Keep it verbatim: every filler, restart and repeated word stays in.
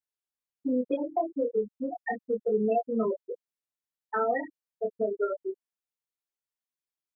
Intenta seducir a su primer novio, ahora sacerdote.